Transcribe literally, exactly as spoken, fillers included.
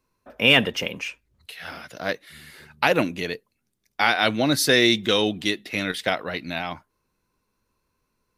and a change. God, I I don't get it. I, I want to say go get Tanner Scott right now.